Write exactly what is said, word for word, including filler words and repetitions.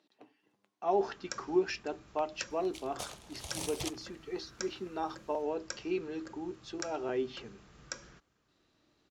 Auch die Kurstadt Bad Schwalbach ist über den südöstlichen Nachbarort Kemel gut zu erreichen.